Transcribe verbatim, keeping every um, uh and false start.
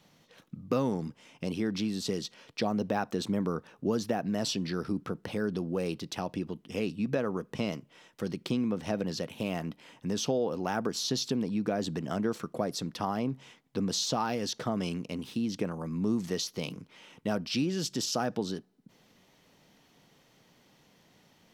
Boom. And here Jesus says, John the Baptist, remember, was that messenger who prepared the way to tell people, hey, you better repent, for the kingdom of heaven is at hand. And this whole elaborate system that you guys have been under for quite some time, the Messiah is coming, and he's going to remove this thing. Now, Jesus' disciples